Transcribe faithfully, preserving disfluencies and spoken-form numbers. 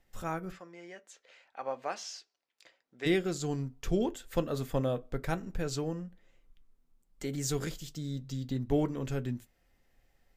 Frage von mir jetzt. Aber was wäre so ein Tod von, also von einer bekannten Person, der die so richtig die, die, den Boden unter den